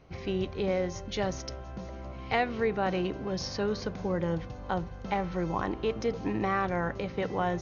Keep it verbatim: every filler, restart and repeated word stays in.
feet is just everybody was so supportive of everyone. It didn't matter if it was